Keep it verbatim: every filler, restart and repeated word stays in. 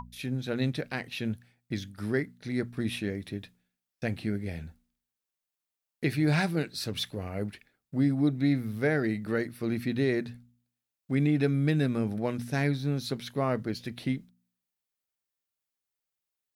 questions and interaction is greatly appreciated. Thank you again. If you haven't subscribed, we would be very grateful if you did. We need a minimum of one thousand subscribers to keep